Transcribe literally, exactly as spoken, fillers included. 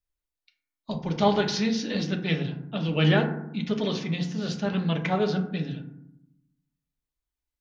El portal d'accés és de pedra, adovellat, i totes les finestres estan emmarcades amb pedra.